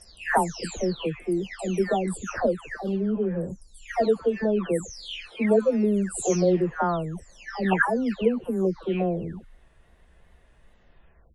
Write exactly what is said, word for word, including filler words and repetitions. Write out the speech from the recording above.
Santa perfectly and began to kiss and wheedle her, but it was no good. She never moved or made a sound, and the unblinking look remained.